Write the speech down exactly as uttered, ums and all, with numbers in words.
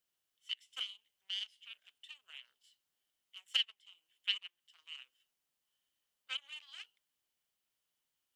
sixteen, master of two worlds, and seventeen, freedom to live. When we look